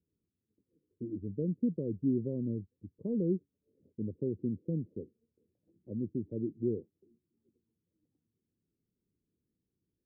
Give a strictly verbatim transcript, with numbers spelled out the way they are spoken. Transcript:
It was invented by Giovanni Piccoli in the fourteenth century, and this is how it works.